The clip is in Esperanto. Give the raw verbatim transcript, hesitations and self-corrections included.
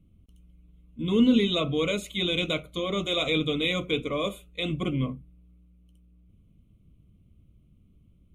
Nun li laboras kiel redaktoro de la eldonejo Petrov en Brno.